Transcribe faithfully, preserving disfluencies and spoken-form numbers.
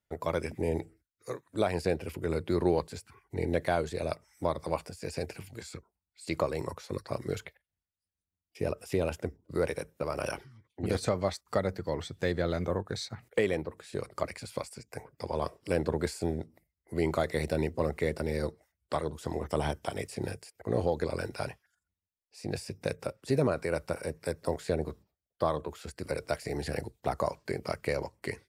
kartit, niin lähin sentrifugi löytyy Ruotsista, niin ne käy siellä vartavasti siellä sentrifugissa, sikalingoksi sanotaan myöskin, siellä, siellä sitten pyöritettävänä. Ja, ja se on vasta kadettikoulussa, ei vielä lentorukissa? Ei lentorukissa, joo, kadiksessa vasta sitten. Tavallaan lentorukissa vinkaa ei kehitä niin paljon keitä, niin ei ole tarkoituksenmukaista lähettää niitä sinne, että kun ne on Hawkilla lentää, niin sinne sitten, että sitä mä en tiedä, että, että, että onko siellä niin tarkoituksesti vedetäänkö ihmisiä niin blackouttiin tai keevokkiin.